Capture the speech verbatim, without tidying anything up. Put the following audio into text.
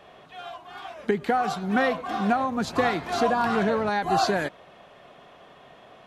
Because make no mistake, sit down, you'll hear what I have to say.